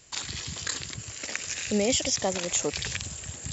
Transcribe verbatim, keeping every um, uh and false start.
умеешь рассказывать шутки?